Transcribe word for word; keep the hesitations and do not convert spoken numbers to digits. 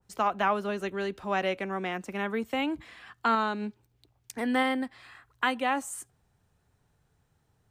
thought that was always like really poetic and romantic and everything. Um, and then I guess